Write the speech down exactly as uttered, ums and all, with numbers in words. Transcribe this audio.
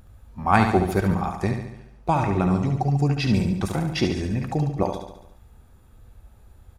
mai confermate, parlano di un coinvolgimento francese nel complotto.